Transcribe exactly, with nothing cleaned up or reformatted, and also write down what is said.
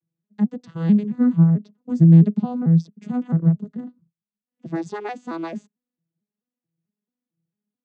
At the time, in her heart, was Amanda Palmer's Trout Heart replica. The first time I saw my